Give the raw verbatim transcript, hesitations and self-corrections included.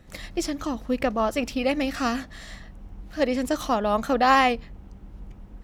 ดิฉันขอคุยกับบอสอีกทีได้ไหมคะเผื่อดิฉันจะขอร้องเขาได้